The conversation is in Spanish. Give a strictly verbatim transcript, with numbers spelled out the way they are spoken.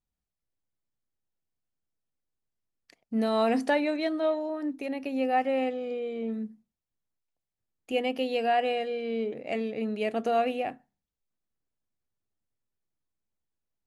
No, no está lloviendo aún, tiene que llegar el, tiene que llegar el, el invierno todavía.